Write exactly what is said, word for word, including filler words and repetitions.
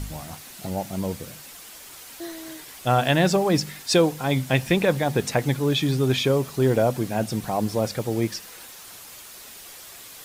Laura. I'm, I'm over it. Uh, and as always, so I, I think I've got the technical issues of the show cleared up. We've had some problems the last couple of weeks.